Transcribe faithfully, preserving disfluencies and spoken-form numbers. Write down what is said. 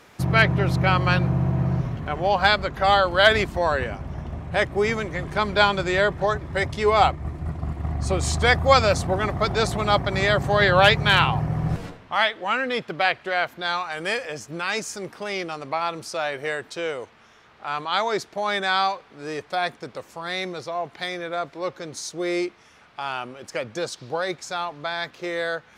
Inspector's coming, and we'll have the car ready for you. Heck, we even can come down to the airport and pick you up. So stick with us. We're gonna put this one up in the air for you right now. All right, we're underneath the backdraft now, and it is nice and clean on the bottom side here too. Um, I always point out the fact that the frame is all painted up, looking sweet. Um, it's got disc brakes out back here.